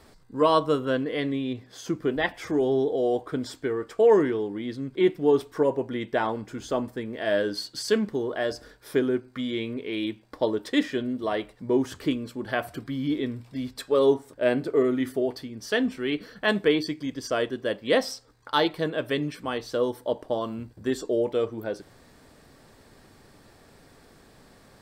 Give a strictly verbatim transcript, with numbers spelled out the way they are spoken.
Rather than any supernatural or conspiratorial reason, it was probably down to something as simple as Philip being a politician, like most kings would have to be in the twelfth and early fourteenth century, and basically decided that, yes, I can avenge myself upon this order who has